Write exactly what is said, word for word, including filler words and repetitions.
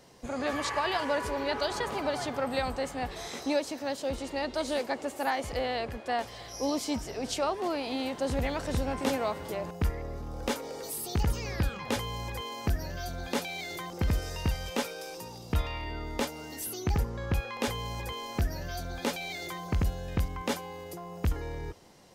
Проблемы в школе, он борется. У меня тоже сейчас небольшие проблемы, то есть я не очень хорошо учусь, но я тоже как-то стараюсь э, как-то улучшить учебу и в то же время хожу на тренировки.